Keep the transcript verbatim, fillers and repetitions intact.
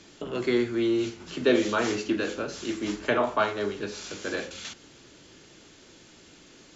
Okay, we keep that in mind, we skip that first. If we cannot find, then we just circle that.